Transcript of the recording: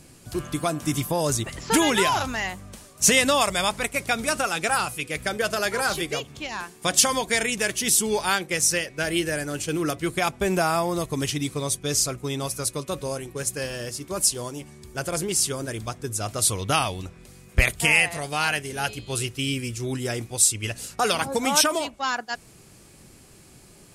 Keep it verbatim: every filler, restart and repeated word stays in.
tutti quanti tifosi. Beh, sono Giulia! Enorme! Sei enorme, ma perché è cambiata la grafica? È cambiata la grafica. Facciamo che riderci su, anche se da ridere non c'è nulla più che up and down, come ci dicono spesso alcuni nostri ascoltatori in queste situazioni. La trasmissione è ribattezzata solo down. Perché eh, trovare dei lati positivi, Giulia, è impossibile. Allora, oggi, cominciamo. Guarda.